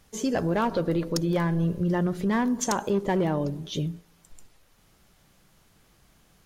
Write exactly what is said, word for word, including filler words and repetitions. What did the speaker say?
altresì lavorato per i quotidiani Milano Finanza e Italia Oggi.